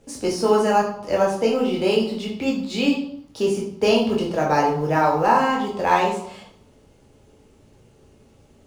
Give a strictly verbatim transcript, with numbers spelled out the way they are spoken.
As pessoas ela, elas têm o direito de pedir que esse tempo de trabalho rural lá de trás